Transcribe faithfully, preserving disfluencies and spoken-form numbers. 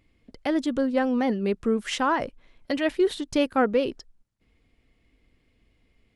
Eligible young men may prove shy and refuse to take our bait.